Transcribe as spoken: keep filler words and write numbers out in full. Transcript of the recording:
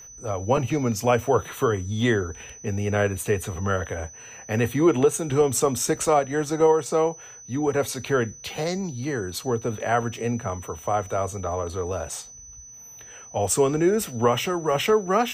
uh, one human's life work for a year in the United States of America. And if you had listened to him some six odd years ago or so, you would have secured ten years worth of average income for five thousand dollars or less. Also in the news, Russia, Russia, Russia.